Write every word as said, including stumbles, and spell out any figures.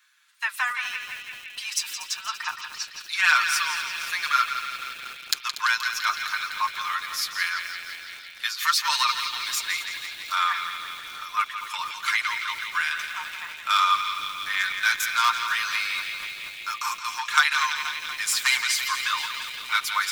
They're very beautiful to look at. Yeah, so the thing about the bread that's gotten kind of popular on Instagram is, first of all, a lot of people misname it. Um, a lot of people call it Hokkaido bread. Um, and that's not really... Uh, Hokkaido is famous for milk. That's why